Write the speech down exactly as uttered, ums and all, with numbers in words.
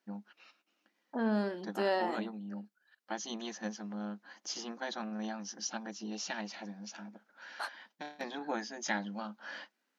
用，嗯，对吧？对，偶尔用一用，把自己捏成什么奇形怪状的样子，上个街吓一吓人啥的。但如果是假如啊，